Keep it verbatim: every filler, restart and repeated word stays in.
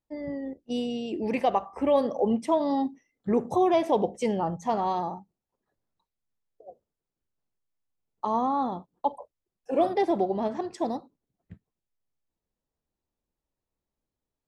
이 우리가 막 그런 엄청 로컬에서 먹지는 않잖아. 아, 어, 그런 데서 먹으면 한 삼천 원?